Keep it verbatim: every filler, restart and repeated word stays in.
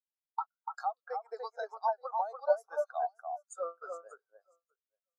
完璧でございます。あ、これマイクロスですか？そうですね。